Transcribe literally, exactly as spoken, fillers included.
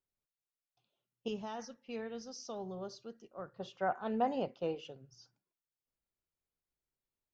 He has appeared as a soloist with the orchestra on many occasions.